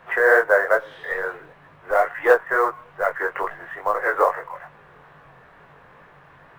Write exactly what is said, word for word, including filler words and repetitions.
که در حقیقت ظرفیت رو ظرفیت تولید سیمان رو اضافه کنه.